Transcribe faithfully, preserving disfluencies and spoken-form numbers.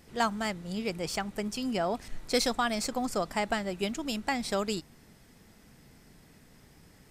浪漫迷人的香氛精油。这是花莲市公所开办的原住民伴手礼。